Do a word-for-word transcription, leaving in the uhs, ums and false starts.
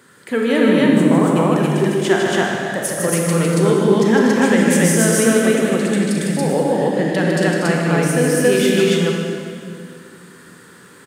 Korea remains more in the future. That's according to a global talent trends survey for twenty twenty-four conducted by the Association of